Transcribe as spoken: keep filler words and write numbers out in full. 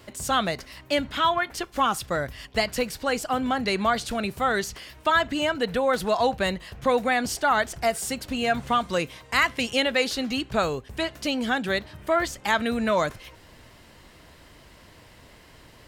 Summit, Empowered to Prosper, that takes place on Monday, March twenty-first. five p.m. the doors will open. Program starts at six p.m. promptly at the Innovation Depot, fifteen hundred First Avenue North.